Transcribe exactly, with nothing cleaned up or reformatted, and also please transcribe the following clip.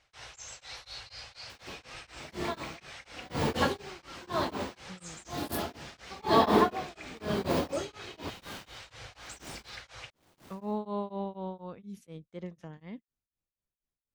おお、いい線いってるんじゃない？